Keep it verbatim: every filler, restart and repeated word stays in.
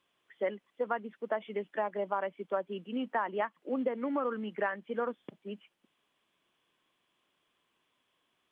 Bruxelles se va discuta și despre agrevarea situației din Italia, unde numărul migranților sosiți